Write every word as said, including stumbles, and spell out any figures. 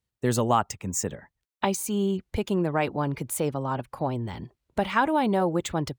There's a lot to consider. I see. Picking the right one could save a lot of coin then. But how do I know which one to